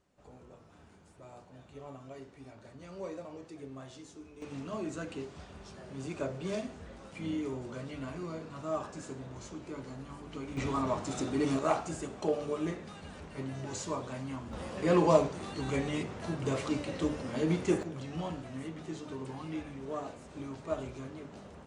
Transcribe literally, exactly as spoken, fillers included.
ba concurrent na ngai puis na gagné ngo eza na moteke magie so ndeni non eza que musique a bien puis au gagner na yo na artiste de bosso te a gagné auto qui joue na artiste belé na artiste congolais et de bosso a gagné et le roi de gagner coupe d'Afrique to na éviter coupe du monde na éviter surtout le roi léopard et gagner